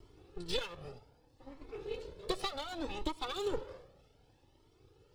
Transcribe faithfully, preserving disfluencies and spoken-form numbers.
Diabo! Tô falando, não tô falando?